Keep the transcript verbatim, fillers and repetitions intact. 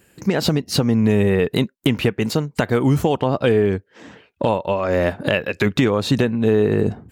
mere som en, som en, øh, en, en Pierre Benson, der kan udfordre, øh, og, og er, er dygtig også i den, øh,